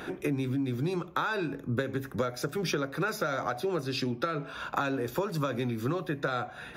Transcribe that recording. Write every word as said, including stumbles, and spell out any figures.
נבנים על, בכספים של הכנס העצום הזה שהוטל על פולקסווגן לבנות את